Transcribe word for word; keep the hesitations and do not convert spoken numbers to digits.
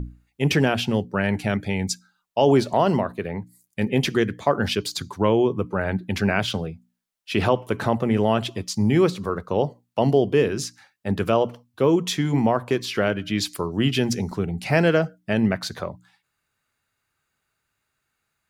international brand campaigns, always-on marketing, and integrated partnerships to grow the brand internationally. She helped the company launch its newest vertical, Bumble Biz, and developed go-to-market strategies for regions including Canada and Mexico.